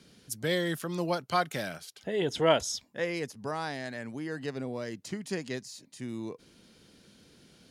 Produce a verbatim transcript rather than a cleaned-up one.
It's Barry from the What Podcast. Hey, it's Russ. Hey, it's Brian, and we are giving away two tickets to